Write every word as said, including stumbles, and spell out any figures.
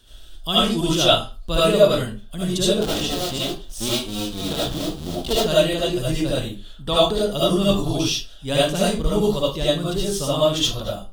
आणि ऊर्जा, पर्यावरण आणि जल परिषदेचे मुख्य कार्यकारी अधिकारी डॉक्टर अरुण घोष यांचाही प्रमुख वक्त्यांमध्ये समावेश होता.